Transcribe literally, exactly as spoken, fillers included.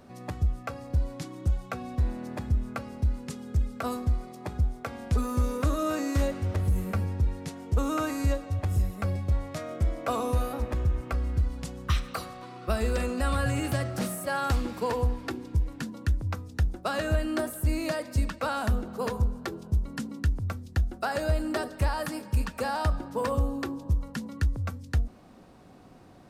Oh, ooh, yeah, yeah. Ooh, yeah, yeah. Oh, wewe namaliza chisango, wewe nasia chipako, wewe na kazi kikapo.